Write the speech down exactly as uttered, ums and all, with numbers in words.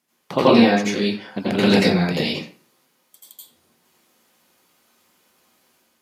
polyandry, and polygamy.